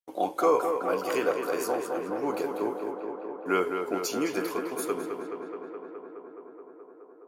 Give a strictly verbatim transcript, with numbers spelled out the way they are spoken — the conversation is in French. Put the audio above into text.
Encore, malgré la présence d'un nouveau gâteau, le continue d'être consommé.